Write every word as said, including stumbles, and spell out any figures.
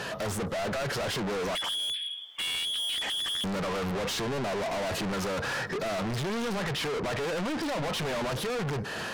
as the bad guy, because I actually really like that I've watched him in. I, I like him as a, um, he's really just like a chill, like everything I watch him in, I'm like, you're a good,